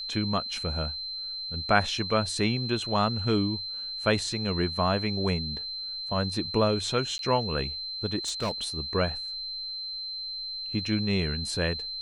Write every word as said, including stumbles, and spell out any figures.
too much for her, and Bathsheba seemed as one who, facing a reviving wind, finds it blow so strongly that it stops the breath. He drew near and said,